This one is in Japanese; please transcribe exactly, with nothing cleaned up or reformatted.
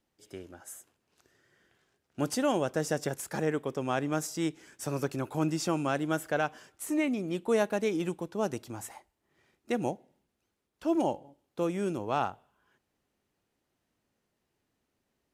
きています。もちろん私たちは疲れることもありますし、その時のコンディションもありますから、常ににこやかでいることはできません。でも、友というのは、